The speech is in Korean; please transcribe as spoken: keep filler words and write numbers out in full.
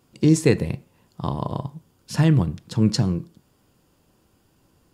일 세대 어, 살몬 정착